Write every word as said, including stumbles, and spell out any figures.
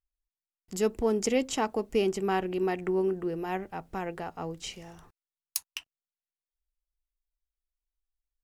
Jopuonjre chako penj margi maduong' dwe mar apar ga auchiel.